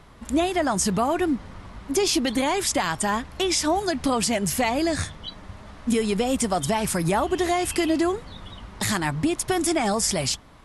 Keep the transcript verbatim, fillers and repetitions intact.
Nederlandse bodem. Dus je bedrijfsdata is honderd procent veilig. Wil je weten wat wij voor jouw bedrijf kunnen doen? Ga naar bit punt n l slash